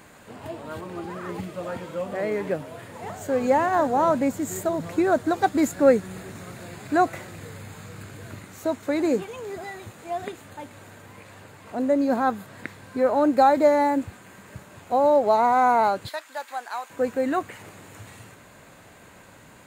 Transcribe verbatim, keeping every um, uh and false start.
There you go. So yeah, wow, this is so cute. Look at this koi. Look. So pretty. It's getting really, really spiky. And then you have your own garden. Oh wow. Check that one out, koi koi. Look.